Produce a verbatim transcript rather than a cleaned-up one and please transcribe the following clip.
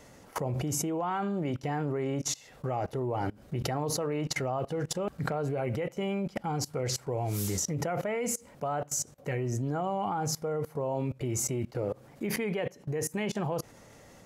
From P C one we can reach router one. We can also reach router two because we are getting answers from this interface, but there is no answer from P C two. If you get destination host